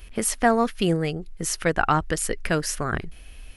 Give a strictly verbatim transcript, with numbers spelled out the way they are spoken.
His fellow feeling is for the opposite coastline.